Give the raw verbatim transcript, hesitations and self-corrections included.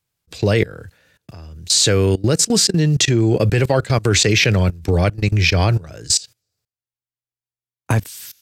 player. Um, so let's listen into a bit of our conversation on broadening genres. I